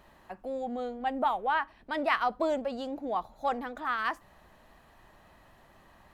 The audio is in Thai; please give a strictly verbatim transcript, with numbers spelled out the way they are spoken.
กูมึงมันบอกว่ามันอยากเอาปืนไปยิงหัวคนทั้งคลาส